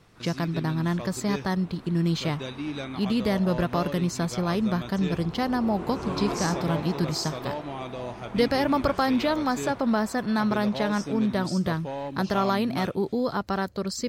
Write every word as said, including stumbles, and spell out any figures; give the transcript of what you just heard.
kebijakan penanganan kesehatan di Indonesia. I D I dan beberapa organisasi lain bahkan berencana mogok jika aturan itu disahkan. D P R memperpanjang masa pembahasan enam rancangan undang-undang, antara lain R U U Aparatur Sipil